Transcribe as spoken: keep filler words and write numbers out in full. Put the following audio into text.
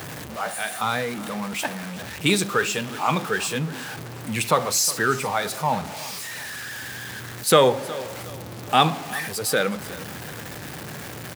I, I, I don't understand. He's a Christian. I'm a Christian. You're just talking about spiritual highest calling. So, I'm, as I said, I'm a